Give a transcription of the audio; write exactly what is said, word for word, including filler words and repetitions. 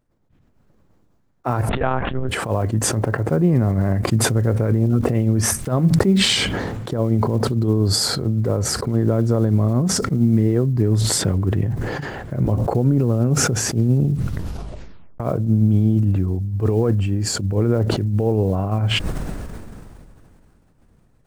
Aqui, aqui eu vou te falar aqui de Santa Catarina, né? Aqui de Santa Catarina tem o Stammtisch, que é o encontro dos, das comunidades alemãs. Meu Deus do céu, guria. É uma comilança, assim, milho, broa disso, bolha daqui, bolacha.